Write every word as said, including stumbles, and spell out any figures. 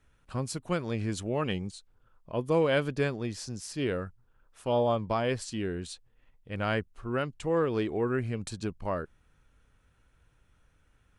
Consequently, his warnings, although evidently sincere, fall on biased ears, and I peremptorily order him to depart.